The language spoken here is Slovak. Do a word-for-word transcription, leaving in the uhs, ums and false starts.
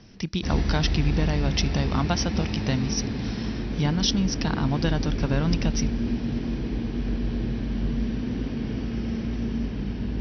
Tipy a ukážky vyberajú a čítajú ambasadorky Temis Jana Šlínska a moderátorka Veronika Cip.